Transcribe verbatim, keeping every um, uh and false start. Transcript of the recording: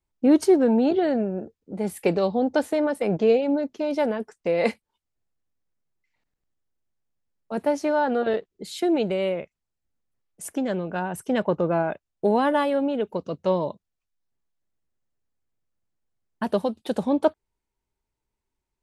YouTube 見るんですけど、本当すいません。ゲーム系じゃなくて、私はあの趣味で好きなのが、好きなことが、お笑いを見ることと、あとほん、ちょっと本当